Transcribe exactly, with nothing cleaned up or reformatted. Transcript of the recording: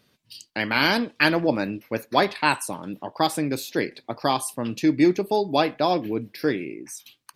A man and a woman with white hats on are crossing the street across from two beautiful white dogwood trees.